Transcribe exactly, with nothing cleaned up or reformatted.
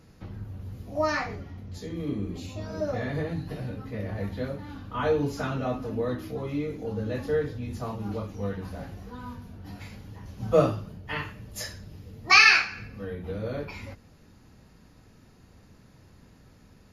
One. Two. Two. Okay. Okay, Aisha. I will sound out the word for you, or the letters. You tell me what word is that. B. At. Ba. Very good.